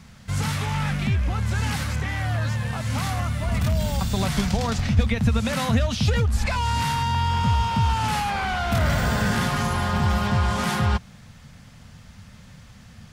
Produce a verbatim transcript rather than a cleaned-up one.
He puts it upstairs. A power play goal. Off the left wing boards. He'll get to the middle. He'll shoot. Score!